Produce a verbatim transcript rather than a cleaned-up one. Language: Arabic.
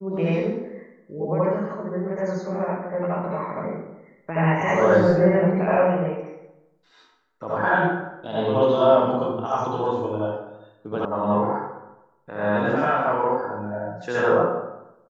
وجام، وبرضه هتاخد منه كذا صورة تبقى تحفة. فهتحس إن كويس. الدنيا لطيفة أوي هناك. طب حلو. يعني برضه ده ممكن اخده برضه في ال- في بالي لما اروح. آه لازم فعلا احاول اروح الشتاء ده.